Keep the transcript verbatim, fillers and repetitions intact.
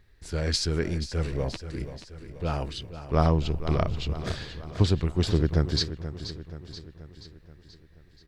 senza essere interrotti. Applauso, applauso, applauso. Forse per questo che tanti